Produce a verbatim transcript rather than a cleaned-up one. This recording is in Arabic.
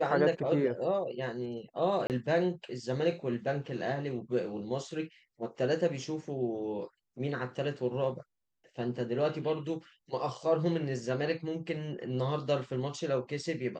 في حاجات عندك عقدة كتير. اه يعني اه البنك الزمالك والبنك الاهلي وب- والمصري، والثلاثه بيشوفوا مين على الثالث والرابع. فانت دلوقتي برضو مأخرهم ان الزمالك ممكن النهارده في الماتش لو كسب يبقى